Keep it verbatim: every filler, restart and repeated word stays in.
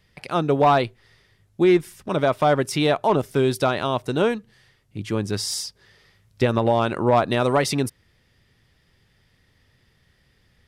Underway with one of our favourites here on a Thursday afternoon. He joins us down the line right now. The racing and